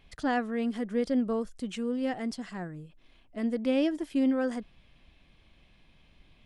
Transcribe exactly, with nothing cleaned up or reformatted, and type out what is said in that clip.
Clavering had written both to Julia and to Harry, and the day of the funeral had